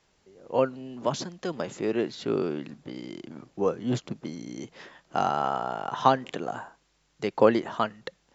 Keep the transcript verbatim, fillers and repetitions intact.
on Vasantham my favourite show will be were used to be uh Hunt lah they call it Hunt